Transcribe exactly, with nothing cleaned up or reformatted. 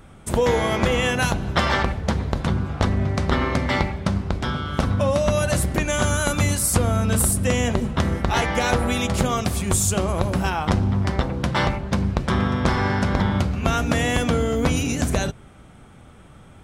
For a minute. Oh, there's been a misunderstanding. I got really confused somehow. My memories got